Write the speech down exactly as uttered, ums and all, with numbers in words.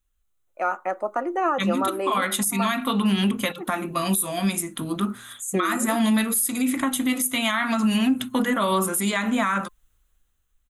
É a, é a É totalidade, é uma muito lei, forte, assim, não uma... é todo mundo que é do Talibã, os homens e tudo, mas é Sim, um número significativo. Eles têm armas muito poderosas e aliados.